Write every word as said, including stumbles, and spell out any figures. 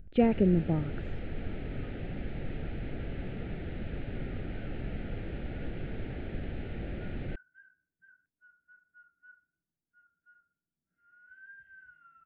Jack in the Box.